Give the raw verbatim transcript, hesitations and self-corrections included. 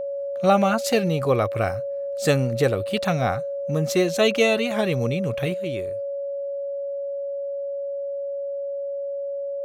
लामा सेरनि गलाफ्रा जों जेरावखि थाङा मोनसे जायगायारि हारिमुनि नुथाय होयो।